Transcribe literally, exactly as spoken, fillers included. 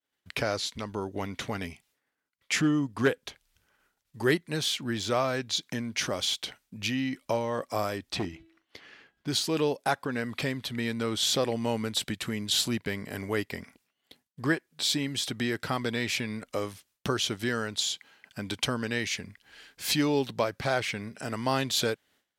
Podcast number one twenty. True Grit. Greatness resides in trust. G R I T. This little acronym came to me in those subtle moments between sleeping and waking. Grit seems to be a combination of perseverance and determination, fueled by passion and a mindset